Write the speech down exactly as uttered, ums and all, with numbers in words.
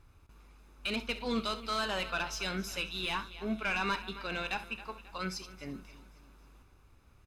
En este punto, toda la decoración seguía un programa iconográfico consistente.